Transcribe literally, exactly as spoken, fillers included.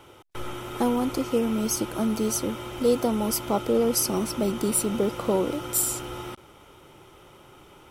I want to hear music on Deezer. Play the most popular songs by Dizzy Berkowitz.